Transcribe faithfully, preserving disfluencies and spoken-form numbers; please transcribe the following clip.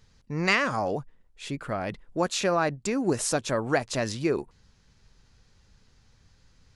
"Now," she cried, "what shall I do with such a wretch as you?"